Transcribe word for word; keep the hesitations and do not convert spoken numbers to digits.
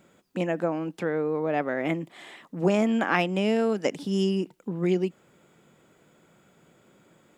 you know, going through or whatever. And when I knew that he really